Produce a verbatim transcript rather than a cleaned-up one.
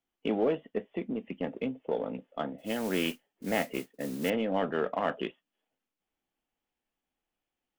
He was a significant influence on Henri Matisse and many other artists.